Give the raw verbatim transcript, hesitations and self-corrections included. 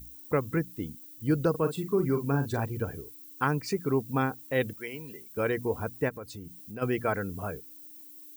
प्रवृत्ति युद्धपछिको युगमा जारी रह्यो। आंशिक रूपमा एड गेइनले गरेको हत्यापछि नवीकरण भयो।